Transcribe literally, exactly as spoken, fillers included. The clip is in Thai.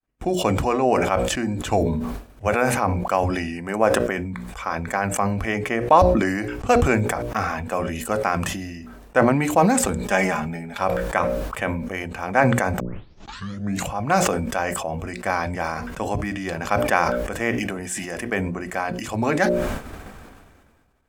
ผู้คนทั่วโลกนะครับชื่นชมวัฒนธรรมเกาหลีไม่ว่าจะเป็นผ่านการฟังเพลง K-pop หรือเพลิดเพลินกับอาหารเกาหลีก็ตามทีแต่มันมีความน่าสนใจอย่างหนึ่งนะครับกับแคมเปญทางด้านการมีความน่าสนใจของบริการอย่าง Tokopedia นะครับจากประเทศอินโดนีเซียที่เป็นบริการอีคอมเมิร์ซยักษ์